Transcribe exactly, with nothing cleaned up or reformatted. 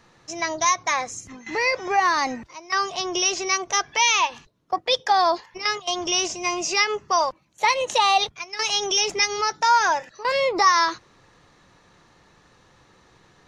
ng gatas? Bear Brand. Anong English ng kape? Kopiko. Anong English ng shampoo? Sunsilk. Anong English ng motor? Honda.